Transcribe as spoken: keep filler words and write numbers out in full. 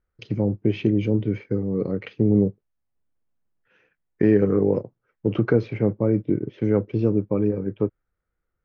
qui va empêcher les gens de faire euh, un crime ou non. Et euh, voilà. En tout cas, ça fait un, parler de... ça fait un plaisir de parler avec toi.